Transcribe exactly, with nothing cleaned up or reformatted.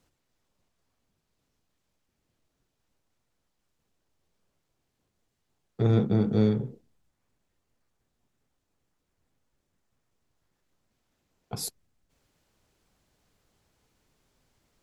うんうんうん。あ、そ